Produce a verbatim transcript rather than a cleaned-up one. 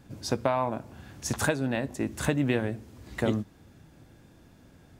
Ça parle, c'est très honnête et très libéré. Comme...